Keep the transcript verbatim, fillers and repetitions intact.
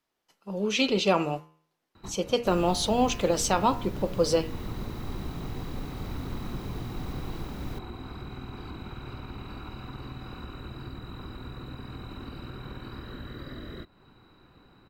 Rougit légèrement. C'était un mensonge que la servante lui proposait.